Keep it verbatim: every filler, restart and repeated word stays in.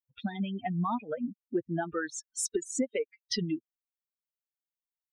planning and modeling with numbers specific to Nuke.